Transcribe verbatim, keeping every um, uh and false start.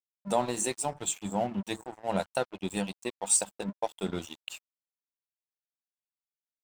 Dans les exemples suivants, nous découvrons la table de vérité pour certaines portes logiques.